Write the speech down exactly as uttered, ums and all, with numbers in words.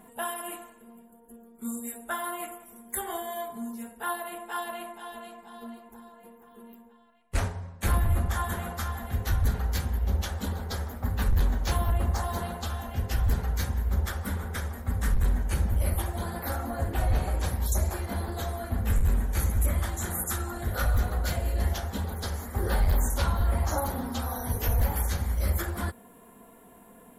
body, move your body, come on, move your body, body, body, body, body, body, body, body, body, body, body, body. If you wanna come with me, shake it and lower it, then just do it all, baby. Let's party all night. If you want